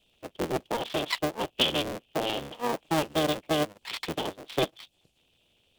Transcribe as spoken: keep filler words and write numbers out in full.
through the process for updating when uh, Point Building Code two thousand six.